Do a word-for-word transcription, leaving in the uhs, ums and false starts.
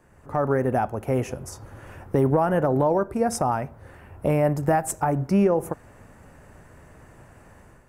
carbureted applications. They run at a lower P S I, and that's ideal for